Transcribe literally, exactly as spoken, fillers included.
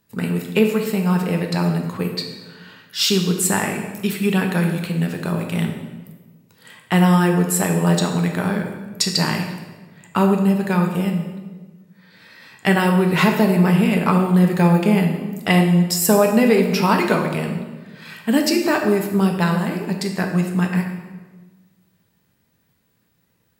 I mean, with everything I've ever done and quit, she would say, if you don't go, you can never go again. And I would say, well, I don't want to go today. I would never go again. And I would have that in my head, I will never go again. And so I'd never even try to go again. And I did that with my ballet. I did that with my act.